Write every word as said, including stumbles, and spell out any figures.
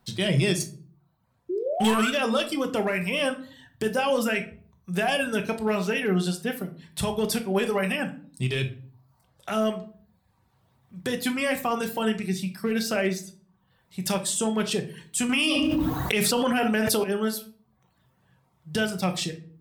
Gang is, you know, he got lucky with the right hand, but that was like that. And a couple rounds later, it was just different. Togo took away the right hand. He did. Um, but to me, I found it funny because he criticized. He talked so much shit. To me, if someone had mental illness, doesn't talk shit.